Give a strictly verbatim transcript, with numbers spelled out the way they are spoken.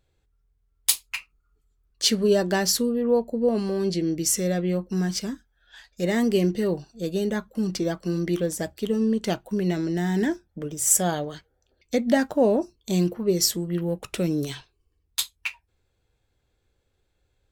Kibuyaga asuubirwa okuba omungi mu biseera by'okumakya era ng'empewo egenda kukuntira ku mbiro za kilomita kkumi na munaana buli ssaawa. Eddako enkuba esuubirwa okutonnya.